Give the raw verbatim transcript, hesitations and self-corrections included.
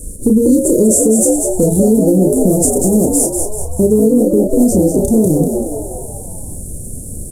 He believed the instance that he and her crossed the Alps, although he had been present at the time.